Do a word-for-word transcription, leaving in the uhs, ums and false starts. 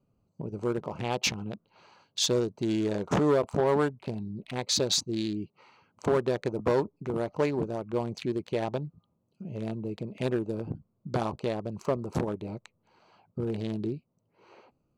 with a vertical hatch on it, so that the uh, crew up forward can access the foredeck of the boat directly without going through the cabin, and they can enter the bow cabin from the foredeck. Very handy.